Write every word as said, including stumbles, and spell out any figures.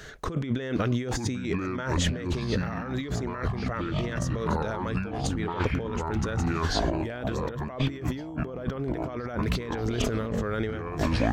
could be blamed on the U F C matchmaking or on the U F C marketing department. He asked about uh, Mike Bones tweet about the Polish princess. Yeah, there's, there's probably a few, but I don't think they call her that in the cage. I was listening out for it anyway.